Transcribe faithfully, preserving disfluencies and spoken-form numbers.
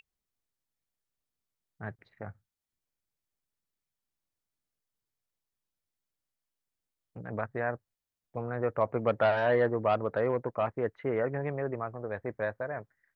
अच्छा। नहीं, बस यार तुमने जो टॉपिक बताया या जो बात बताई वो तो काफी अच्छी है यार, क्योंकि मेरे दिमाग में तो वैसे ही प्रेशर है।